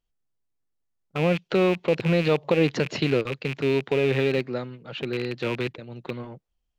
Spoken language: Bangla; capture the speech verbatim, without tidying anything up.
আমার তো প্রথমে জব করার ইচ্ছা ছিল, কিন্তু পরে ভেবে দেখলাম আসলে জবে তেমন কোনো